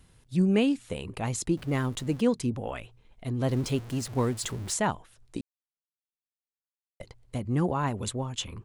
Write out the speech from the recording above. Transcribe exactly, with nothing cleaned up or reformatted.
You may think I speak now to the guilty boy, and let him take these words to himself, the that no eye was watching.